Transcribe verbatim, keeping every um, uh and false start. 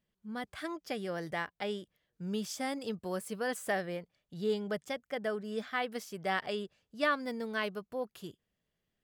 ꯃꯊꯪ ꯆꯌꯣꯜꯗ ꯑꯩ ꯃꯤꯁꯟ ꯏꯝꯄꯣꯁꯤꯕꯜ ꯁꯚꯦꯟ ꯌꯦꯡꯕ ꯆꯠꯀꯗꯧꯔꯤ ꯍꯥꯏꯕꯁꯤꯗ ꯑꯩ ꯌꯥꯝꯅ ꯅꯨꯡꯉꯥꯏꯕ ꯄꯣꯛꯈꯤ ꯫